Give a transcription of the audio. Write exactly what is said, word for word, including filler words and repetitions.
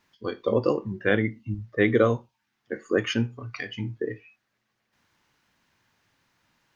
so a total integ integral reflection for catching fish.